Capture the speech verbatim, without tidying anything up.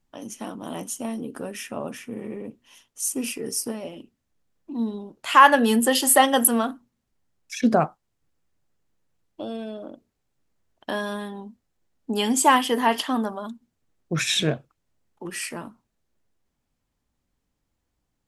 看一下，马来西亚女歌手是四十岁。嗯，她的名字是三个字吗？是的，嗯嗯，宁夏是她唱的吗？不是，不是啊。